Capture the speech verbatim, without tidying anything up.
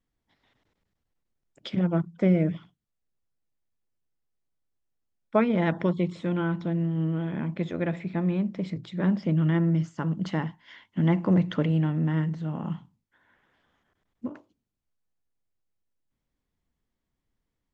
che a volte poi è posizionato in- anche geograficamente, se ci pensi, non è messa, cioè, non è come Torino in mezzo. Boh.